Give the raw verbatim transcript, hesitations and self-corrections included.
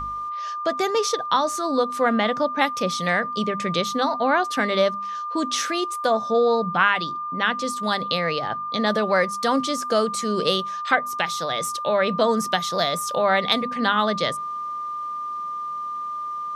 But then they should also look for a medical practitioner, either traditional or alternative, who treats the whole body, not just one area. In other words, don't just go to a heart specialist or a bone specialist or an endocrinologist.